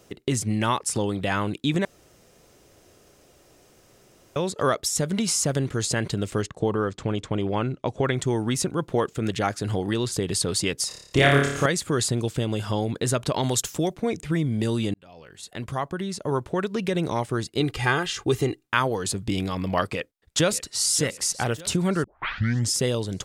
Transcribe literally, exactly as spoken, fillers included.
It is not slowing down, even sales are up seventy-seven percent in the first quarter of twenty twenty-one, according to a recent report from the Jackson Hole Real Estate Associates. The average price for a single-family home is up to almost four point three million dollars, and properties are reportedly getting offers in cash within hours of being on the market. Just six out of two hundred sales in